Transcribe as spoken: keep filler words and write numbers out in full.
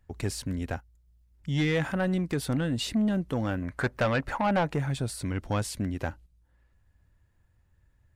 좋겠습니다. 이에 하나님께서는 십 년 동안 그 땅을 평안하게 하셨음을 보았습니다.